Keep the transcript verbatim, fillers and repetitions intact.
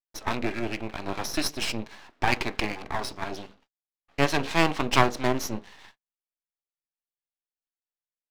als Angehörigen einer rassistischen Biker-Gang ausweisen. Er ist ein Fan von Charles Manson.